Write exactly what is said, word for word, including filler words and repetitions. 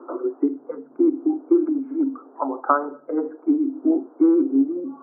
C'est est-ce que ou éligible. En montagne, est-ce que ou éligible.